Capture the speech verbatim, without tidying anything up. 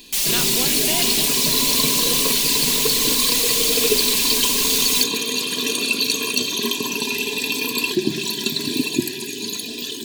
Not one bit.